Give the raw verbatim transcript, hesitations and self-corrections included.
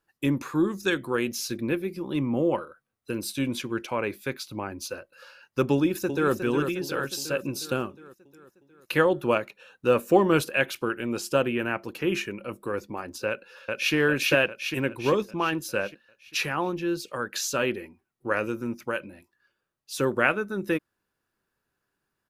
improved their grades significantly more than students who were taught a fixed mindset, the belief that their abilities are set in stone. Carol Dweck, the foremost expert in the study and application of growth mindset, shares that in a growth mindset, challenges are exciting rather than threatening. So rather than think